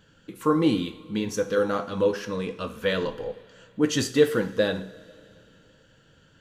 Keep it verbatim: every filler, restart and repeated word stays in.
for me, means that they're not emotionally available, which is different than